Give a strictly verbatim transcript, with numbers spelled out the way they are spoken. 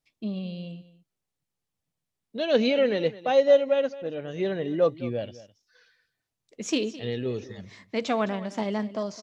Y... No nos dieron el Spider-Verse, pero nos dieron el Loki-Verse. Sí. En el U C M. De hecho, bueno, en los adelantos